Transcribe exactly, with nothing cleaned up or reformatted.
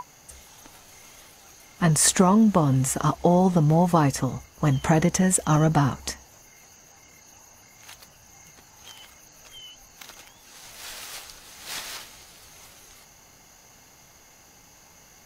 And strong bonds are all the more vital when predators are about.